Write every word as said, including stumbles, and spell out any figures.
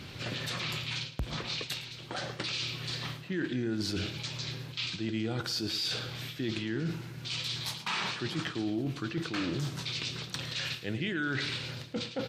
Here is the Deoxys figure. Pretty cool, pretty cool. And here